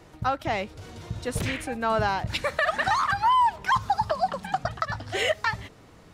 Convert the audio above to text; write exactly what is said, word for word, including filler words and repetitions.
Okay. Just need to know that.